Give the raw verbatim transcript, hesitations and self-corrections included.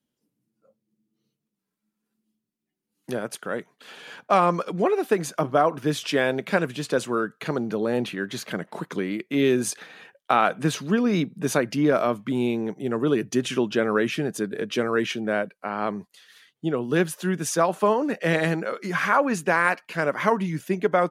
Yeah, that's great. Um, one of the things about this gen, kind of just as we're coming to land here, just kind of quickly, is uh, this really this idea of being, you know, really a digital generation. It's a, a generation that, um, you know, lives through the cell phone. And how is that kind of, how do you think about